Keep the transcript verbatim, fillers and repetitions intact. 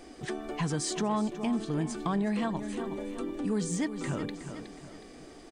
has a strong influence on your health. Your zip code